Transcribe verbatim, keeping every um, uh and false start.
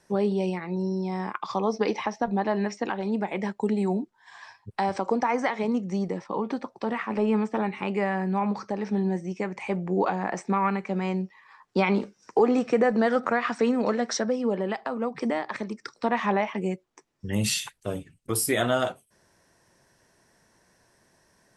شوية يعني، خلاص بقيت حاسة بملل نفس الأغاني بعيدها كل يوم. آه، فكنت عايزة أغاني جديدة، فقلت تقترح عليا مثلا حاجة نوع مختلف من المزيكا بتحبه آه، أسمعه أنا كمان. يعني قولي كده دماغك رايحة فين وأقولك شبهي ولا لأ، ولو كده أخليك تقترح عليا حاجات. ماشي طيب، بصي انا